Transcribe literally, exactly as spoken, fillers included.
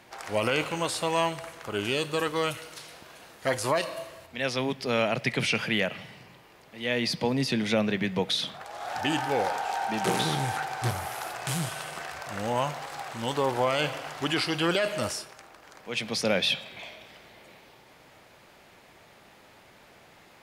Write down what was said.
Валейкум ассалам. Привет, дорогой. Как звать? Меня зовут э, Артыков Шахрияр. Я исполнитель в жанре битбокс. Битбокс. Битбокс. О, ну давай. Будешь удивлять нас? Очень постараюсь.